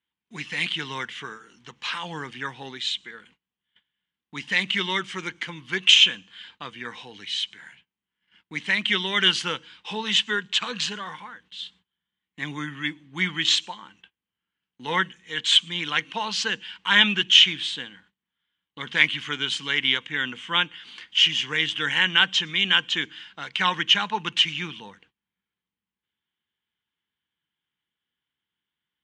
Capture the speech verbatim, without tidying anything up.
We thank you, Lord, for the power of your Holy Spirit. We thank you, Lord, for the conviction of your Holy Spirit. We thank you, Lord, as the Holy Spirit tugs at our hearts and we re- we respond. Lord, it's me. Like Paul said, I am the chief sinner. Lord, thank you for this lady up here in the front. She's raised her hand, not to me, not to uh, Calvary Chapel, but to you, Lord.